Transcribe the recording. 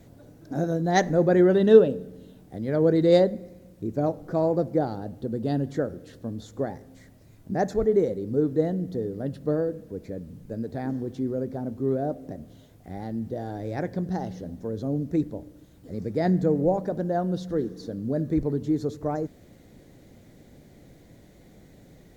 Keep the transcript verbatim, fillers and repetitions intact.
Other than that, nobody really knew him. And you know what he did? He felt called of God to begin a church from scratch. And that's what he did. He moved into Lynchburg, which had been the town in which he really kind of grew up, and, and uh, he had a compassion for his own people. And he began to walk up and down the streets and win people to Jesus Christ.